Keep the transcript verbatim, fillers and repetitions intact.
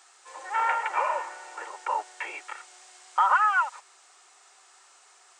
Little Bo Peep. Aha!